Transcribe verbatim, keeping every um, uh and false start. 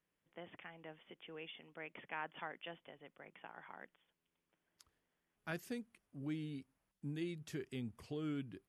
this kind of situation breaks God's heart just as it breaks our hearts? I think we need to include